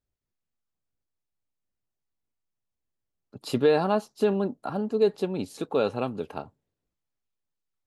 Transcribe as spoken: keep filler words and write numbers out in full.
집에 하나씩쯤은, 한두 개쯤은 있을 거야, 사람들 다.